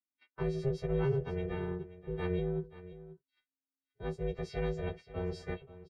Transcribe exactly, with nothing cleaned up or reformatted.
A veces un ser humano también da, da miedo, da miedo. Las limitaciones de lo que puede ser.